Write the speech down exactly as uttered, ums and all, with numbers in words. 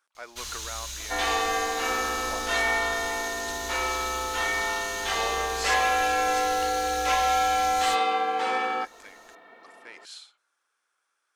I look around me and I think a face.